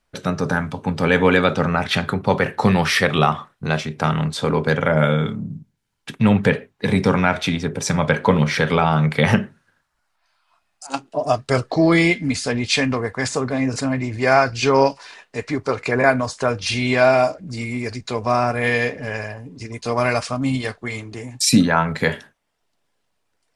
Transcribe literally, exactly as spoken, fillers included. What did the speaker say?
per tanto tempo, appunto, lei voleva tornarci anche un po' per conoscerla, la città, non solo per, eh, non per ritornarci di sé per sé, ma per conoscerla anche. Ah, oh, ah, per cui mi stai dicendo che questa organizzazione di viaggio è più perché lei ha nostalgia di ritrovare, eh, di ritrovare la famiglia, quindi. Sì, anche.